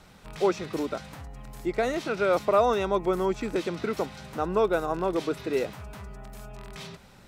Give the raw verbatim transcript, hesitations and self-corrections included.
Очень круто. И, конечно же, в пролом я мог бы научиться этим трюкам намного-намного быстрее.